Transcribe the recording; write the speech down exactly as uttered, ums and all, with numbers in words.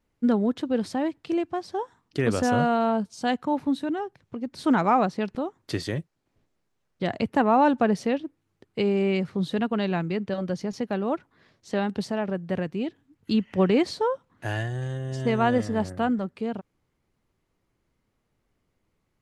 entiendo mucho, pero ¿sabes qué le pasa? ¿Qué le O pasa? sea, ¿sabes cómo funciona? Porque esto es una baba, ¿cierto? Sí, sí. Ya, esta baba al parecer eh, funciona con el ambiente, donde si hace calor se va a empezar a re- derretir y por eso se va Ah. desgastando. Qué raro.